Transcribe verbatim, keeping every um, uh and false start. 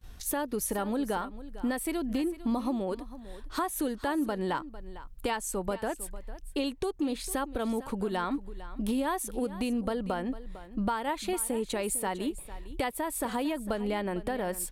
चा दुसरा मुलगा नसिरुद्दीन महमूद हा सुलतान बनला. त्यासोबतच इल्तुतमिशचा प्रमुख गुलाम घियास उद्दीन बलबन बाराशे सेहेचाळीस साली त्याचा सहाय्यक बनल्यानंतरच